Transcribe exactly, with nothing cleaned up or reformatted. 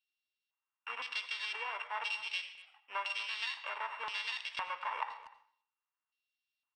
Hiru kategoria ezarri ziren: nazionala, erregionala eta lokala.